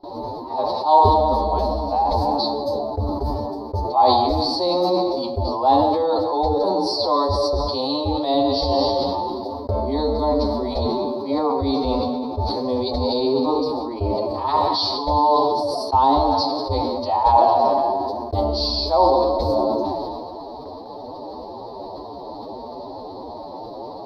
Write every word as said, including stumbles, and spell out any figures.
has helped with that. By using the Blender open source game engine, we are going to read, we are reading, going to be able to read actual scientific data and show it.